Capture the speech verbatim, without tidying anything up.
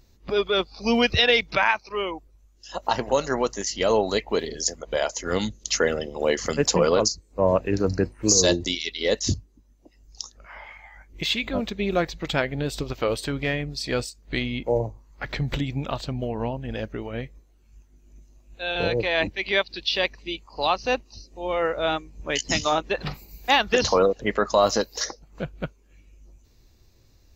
b b fluid in a bathroom. I wonder what this yellow liquid is in the bathroom, trailing away from the toilet. Is a bit said the idiot. Is she going to be like the protagonist of the first two games? Just be oh. a complete and utter moron in every way? Uh, okay, I think you have to check the closet, or, um, wait, hang on. Th Man, this... The toilet paper closet.